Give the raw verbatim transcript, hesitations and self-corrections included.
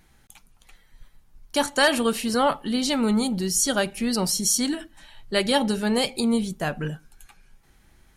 Carthage refusant l'hégémonie de Syracuse en Sicile, la guerre devenait inévitable.